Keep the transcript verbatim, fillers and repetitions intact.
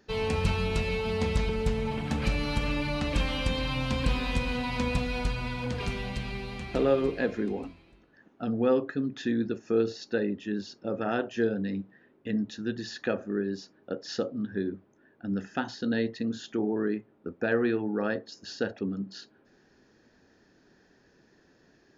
Hello everyone, and welcome to the first stages of our journey into the discoveries at Sutton Hoo and the fascinating story, the burial rites, the settlements,